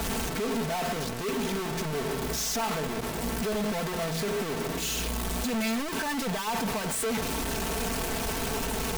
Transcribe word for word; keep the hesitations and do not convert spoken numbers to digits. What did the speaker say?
candidatas desde o último sábado já não podem mais ser todos. Que nenhum candidato pode ser